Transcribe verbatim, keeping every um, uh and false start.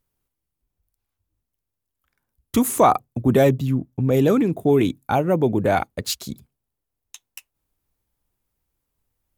Tuffa guda biyu mai launin kore an raba guda a ciki.